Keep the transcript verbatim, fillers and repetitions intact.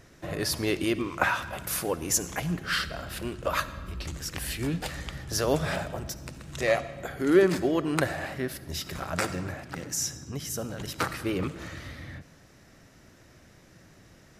Ist mir eben ach, beim Vorlesen eingeschlafen. Ach, ekliges Gefühl. So, und der Höhlenboden hilft nicht gerade, denn der ist nicht sonderlich bequem.